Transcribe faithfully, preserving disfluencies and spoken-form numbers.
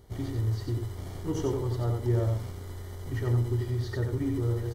ti sensi, non so cosa abbia, diciamo così, scaturito